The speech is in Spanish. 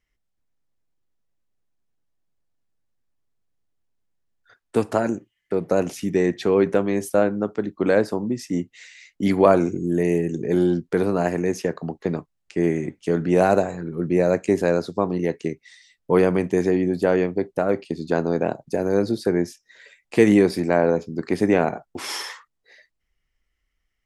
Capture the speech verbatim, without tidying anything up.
Total, total, sí, de hecho hoy también estaba en una película de zombies y igual le- el, el personaje le decía como que no, que, que olvidara, olvidara que esa era su familia, que obviamente ese virus ya había infectado y que eso ya no era, ya no eran sus seres queridos y la verdad siento que sería, uf,